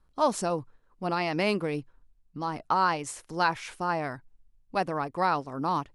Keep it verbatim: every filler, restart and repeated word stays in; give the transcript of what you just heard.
Also, when I am angry, my eyes flash fire, whether I growl or not.